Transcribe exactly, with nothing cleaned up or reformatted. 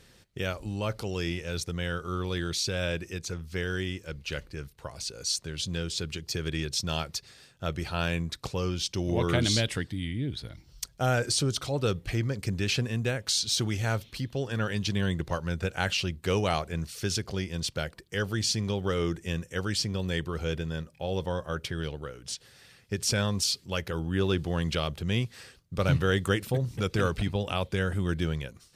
Yeah, luckily, as the mayor earlier said, it's a very objective process. There's no subjectivity. It's not uh, behind closed doors. What kind of metric do you use then? Uh, so it's called a pavement condition index. So we have people in our engineering department that actually go out and physically inspect every single road in every single neighborhood and then all of our arterial roads. It sounds like a really boring job to me, but I'm very grateful that there are people out there who are doing it.